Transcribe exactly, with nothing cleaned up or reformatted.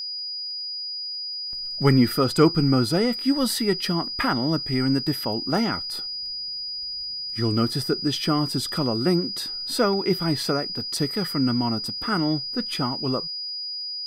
When you first open Mosaic, you will see a chart panel appear in the default layout. You'll notice that this chart is colour linked, so if I select a ticker from the monitor panel, the chart will update.